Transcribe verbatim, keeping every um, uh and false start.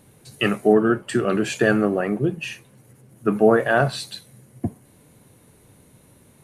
"In order to understand the language?" the boy asked.